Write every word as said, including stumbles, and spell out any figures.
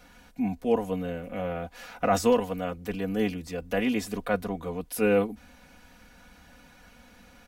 порваны, э, разорваны, отдалены люди, отдалились друг от друга. Вот э,